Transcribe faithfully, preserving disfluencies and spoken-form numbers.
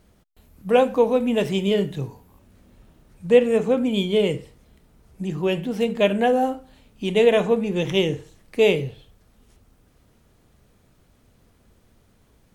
Blanco fue mi nacimiento, verde fue mi niñez, mi juventud encarnada y negra fue mi vejez. ¿Qué es?